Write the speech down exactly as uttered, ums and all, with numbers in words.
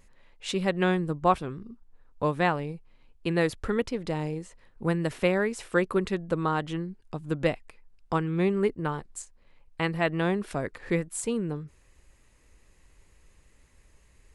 She had known the bottom, or valley, in those primitive days when the fairies frequented the margin of the beck on moonlit nights, and had known folk who had seen them.